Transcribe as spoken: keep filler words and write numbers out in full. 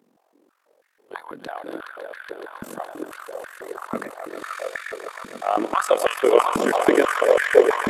I went down and down from. Okay. Um, awesome. So,